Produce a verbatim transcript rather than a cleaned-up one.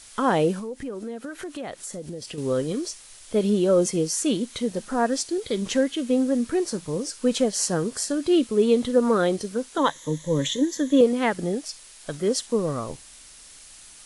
"I hope he'll never forget," said Mister Williams, "that he owes his seat to the Protestant and Church of England principles which have sunk so deeply into the minds of the thoughtful portions of the inhabitants of this borough."